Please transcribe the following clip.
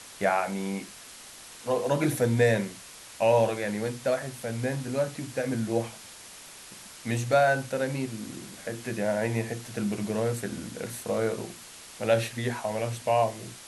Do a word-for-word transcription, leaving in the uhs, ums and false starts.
يعني را- راجل فنان. اه راجل يعني، وانت واحد فنان دلوقتي وبتعمل لوحة. مش بقى انت رامي حتة يعني عيني حتة البرجراية في الاير فراير وملهاش ريحة وملهاش طعم.